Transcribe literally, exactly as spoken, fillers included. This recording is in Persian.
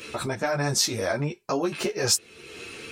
ڕخنەکانیان چییە؟ ینی ئەوەی کە ئێستا